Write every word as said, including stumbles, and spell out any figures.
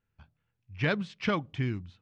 Jeb's Choke Tubes.